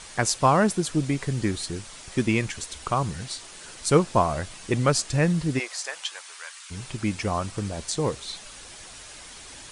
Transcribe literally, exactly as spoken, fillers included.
As far as this would be conducive to the interests of commerce, so far it must tend to the extension of the revenue to be drawn from that source.